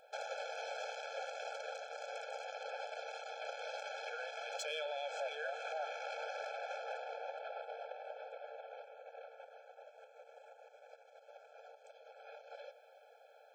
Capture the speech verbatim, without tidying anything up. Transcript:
Tail off here.